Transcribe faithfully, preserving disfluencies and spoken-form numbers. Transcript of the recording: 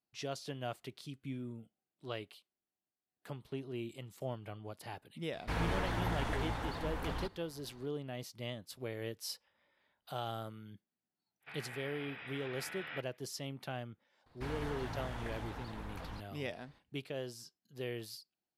just enough to keep you like completely informed on what's happening. Yeah. You know what I mean? Like it, it, does, it does this really nice dance where it's, um, it's very realistic, but at the same time, literally telling you everything you need to know. Yeah. Because there's